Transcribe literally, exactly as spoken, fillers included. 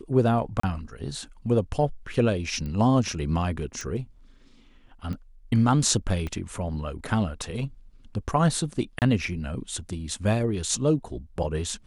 without boundaries, with a population largely migratory and emancipated from locality, the price of the energy notes of these various local bodies